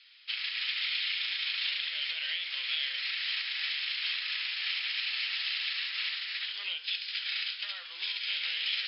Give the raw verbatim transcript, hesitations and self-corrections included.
we got a better angle there. I'm going to just carve a little bit right here.